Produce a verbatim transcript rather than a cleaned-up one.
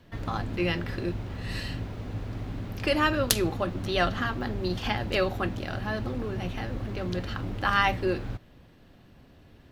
ต่อเดือนคือคือถ้าเบลอยู่คนเดียวถ้ามันมีแค่เบลคนเดียวถ้าจะต้องดูแลแค่เบลคนเดียวเบลทำได้คือ